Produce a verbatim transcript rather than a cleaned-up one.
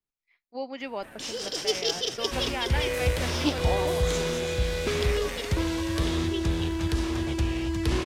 वो मुझे बहुत पसंद लगता है यार, तो कभी आना, इनवाइट करती हूँ मैं तुमको।